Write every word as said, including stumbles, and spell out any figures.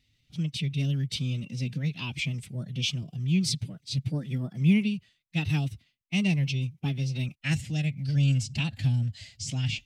Supplement to your daily routine is a great option for additional immune support. Support your immunity, gut health, and energy by visiting athletic greens dot com slash